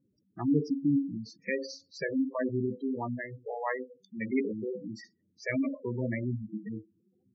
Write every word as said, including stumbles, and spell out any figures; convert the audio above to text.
Number sequence is H seven five zero two one nine four five, the date of birth is seven October nineteen fifty-three.